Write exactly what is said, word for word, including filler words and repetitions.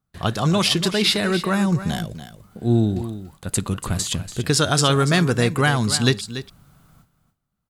I, I'm not sure, do they share a ground now? Ooh, that's a good question. Because as I remember, their grounds... Lit-